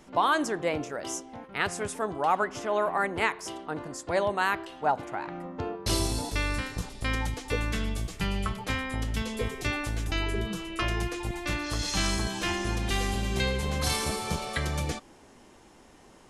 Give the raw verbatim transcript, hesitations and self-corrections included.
Bonds are dangerous. Answers from Robert Schiller are next on Consuelo Mack Wealth Track.